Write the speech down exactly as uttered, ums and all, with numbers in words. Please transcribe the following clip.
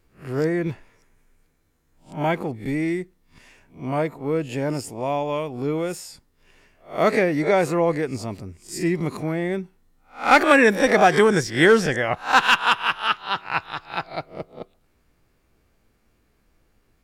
Ray, Michael B., Mike Wood, Janice Lala, Lewis. Okay, you guys are all getting something. Steve McQueen. How come I didn't think about doing this years ago?